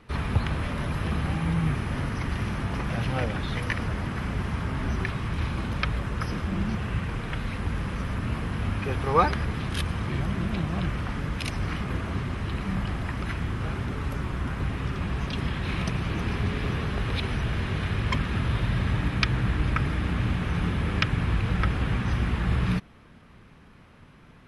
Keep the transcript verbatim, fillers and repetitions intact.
Las nuevas. ¿Quieres probar?